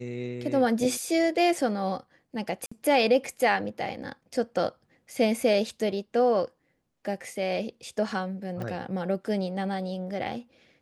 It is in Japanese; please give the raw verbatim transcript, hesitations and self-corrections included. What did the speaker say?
けどまあえー、実習でそのなんかちっちゃいレクチャーみたいなちょっと先生一人と学生一半分だはい。からまあろくにんしちにんぐらい